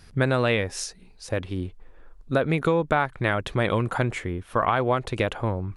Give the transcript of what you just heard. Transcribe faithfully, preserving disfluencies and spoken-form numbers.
"Menelaus," said he, "let me go back now to my own country, for I want to get home."